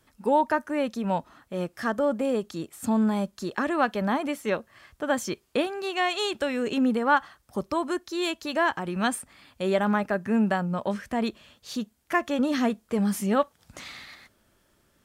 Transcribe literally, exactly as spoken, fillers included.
合格駅も、えー、門出駅、そんな駅あるわけないですよ。ただし縁起がいいという意味では寿駅があります。えー、やらまいか軍団のお二人引っ掛けに入ってますよ。